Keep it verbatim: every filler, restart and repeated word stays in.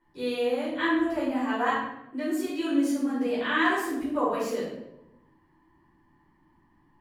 ए, आं फोथायनो हाला नों शेडिउलनि सोमोन्दै आरो सोंफिनबावबायसो!